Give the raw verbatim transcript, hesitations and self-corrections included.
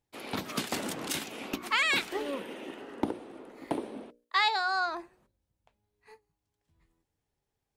아유.